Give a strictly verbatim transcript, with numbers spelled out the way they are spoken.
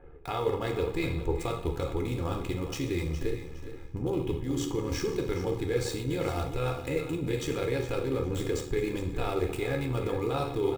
ha ormai da tempo fatto capolino anche in Occidente, molto più sconosciuta e per molti versi ignorata è invece la realtà della musica sperimentale, che anima da un lato